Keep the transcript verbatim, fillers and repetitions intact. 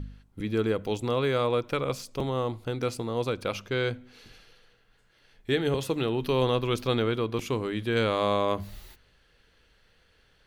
videli a poznali, ale teraz to má Henderson naozaj ťažké. Je mi ho osobne ľúto, na druhej strane vedel, do čoho ide a